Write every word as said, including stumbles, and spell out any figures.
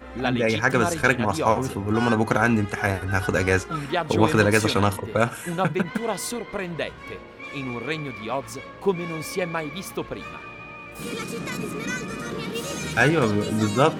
عندي اي حاجه بس خارج مع اصحابي، فبقول لهم انا بكره عندي امتحان هاخد اجازه، واخد الاجازه عشان اخرج. فاهم؟ Un'avventura sorprendente in un regno di Oz come non si è mai visto prima. ايوه بالظبط.